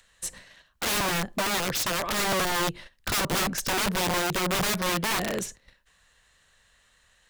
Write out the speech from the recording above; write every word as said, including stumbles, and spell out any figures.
I'm a nurse or I'm a complex delivery lead or whatever it is.